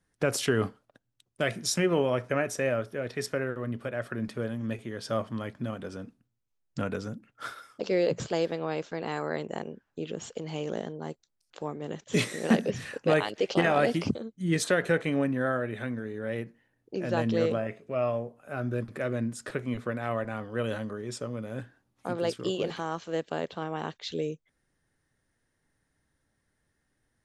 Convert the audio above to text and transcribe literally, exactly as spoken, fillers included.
That's true. Like some people like they might say, "Oh, it tastes better when you put effort into it and make it yourself." I'm like, no, it doesn't. No, it doesn't. Like you're like slaving away for an hour and then you just inhale it in like four minutes. You're like, this is a bit Like, yeah, like anticlimactic. you, you start cooking when you're already hungry, right? And then you're Exactly. like, well, I've been I've been cooking for an hour now. I'm really hungry, so I'm gonna I've eat like this real eaten quick. half of it by the time I actually